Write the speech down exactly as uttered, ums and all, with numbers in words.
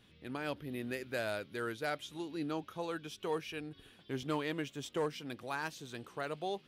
In my opinion, they, the, there is absolutely no color distortion. There's no image distortion. The glass is incredible.